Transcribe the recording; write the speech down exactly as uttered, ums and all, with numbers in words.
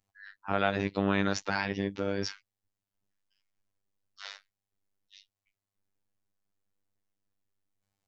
hablar así como de nostalgia y todo eso.